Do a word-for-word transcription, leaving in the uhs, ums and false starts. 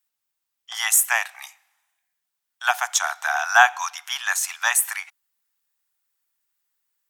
Gli esterni. La facciata a lago di Villa Silvestri